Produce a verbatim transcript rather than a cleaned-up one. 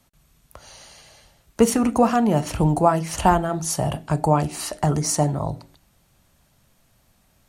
Beth yw'r gwahaniaeth rhwng gwaith rhan amser a gwaith elusennol?